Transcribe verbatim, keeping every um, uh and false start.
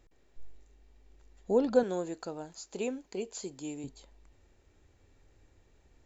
ольга новикова стрим тридцать девять